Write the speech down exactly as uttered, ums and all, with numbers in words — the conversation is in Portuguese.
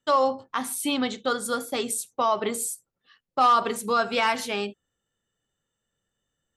Estou acima de todos vocês, pobres, pobres, boa viagem.